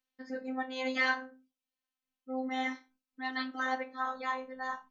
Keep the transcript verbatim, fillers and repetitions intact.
หนังสือพิมพ์วันนี้หรือยังรู้ไหมแมวนางกลายเป็นข่าวใหญ่ไปแล้ว